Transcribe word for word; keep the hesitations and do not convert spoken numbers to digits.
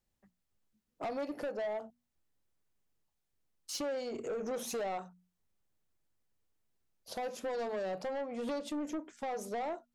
Amerika'da. Şey Rusya. Saçmalama ya. Tamam, yüz ölçümü çok fazla.